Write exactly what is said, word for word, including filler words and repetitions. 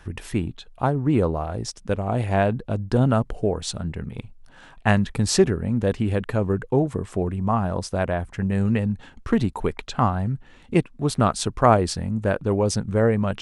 hundred feet, I realized that I had a done-up horse under me, and considering that he had covered over forty miles that afternoon in pretty quick time, it was not surprising that there wasn't very much